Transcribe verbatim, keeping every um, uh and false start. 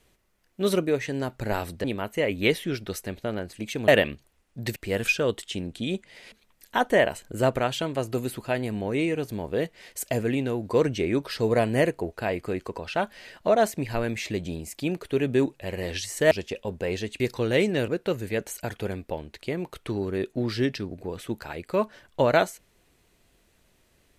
No zrobiło się naprawdę. Animacja jest już dostępna na Netflixie. Dwie pierwsze odcinki. A teraz zapraszam Was do wysłuchania mojej rozmowy z Eweliną Gordziejuk, showrunnerką Kajko i Kokosza oraz Michałem Śledzińskim, który był reżyserem. Możecie obejrzeć kolejny to wywiad z Arturem Pątkiem, który użyczył głosu Kajko oraz